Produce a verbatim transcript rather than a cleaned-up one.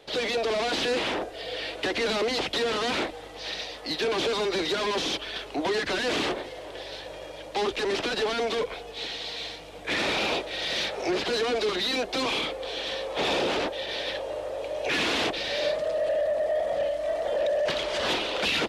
Estoy viendo la base que queda a mi izquierda y yo no sé dónde diablos voy a caer porque me está llevando me está llevando el viento.